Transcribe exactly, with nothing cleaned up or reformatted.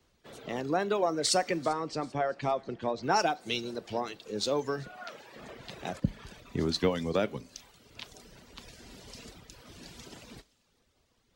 And Lendl on the second bounce, umpire Kaufman calls not up, meaning the point is over. He was going with Edwin.